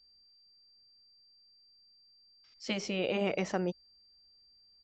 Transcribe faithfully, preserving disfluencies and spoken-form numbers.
Sí, sí, es esa misma.